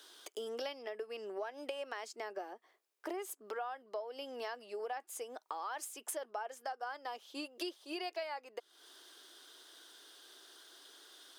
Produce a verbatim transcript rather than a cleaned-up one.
England ನಡುವಿನ one day ಮ್ಯಾಚ್ನಾಗ Chris broad ಬೌಲಿಂಗ್ನ್ಯಾಗ Yuvraj Singh R sixer ಬಾರಿಸಿದಾಗ ನಾ ಹಿಗ್ಗಿ ಹೀರೆಕಾಯಿ ಆಗಿದ್ದೆ.